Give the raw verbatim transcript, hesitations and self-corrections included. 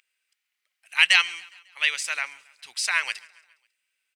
อาดัมอะลัยฮิวะซัลลัมถูกสร้างมาจาก